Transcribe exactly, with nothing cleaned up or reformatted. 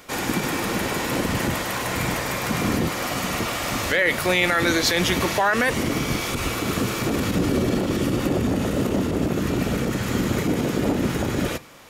Very clean under this engine compartment.